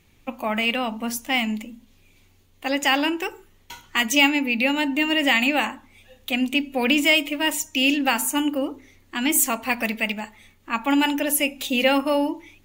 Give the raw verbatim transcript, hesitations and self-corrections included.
कड़ईर अवस्था एमती ताले चलतु आज आम वीडियो माध्यम रे जानिबा केमती पोड़ी जाइथिबा स्टील बासन को आमे सफा करि परिबा। आपण मानकर से क्षीर हो